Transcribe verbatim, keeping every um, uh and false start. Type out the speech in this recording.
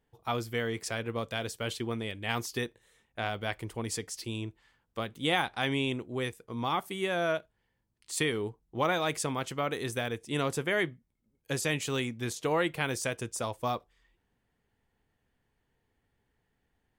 I was very excited about that, especially when they announced it uh, back in twenty sixteen. But yeah, I mean, with Mafia two, what I like so much about it is that it's, you know, it's a very, essentially, the story kind of sets itself up.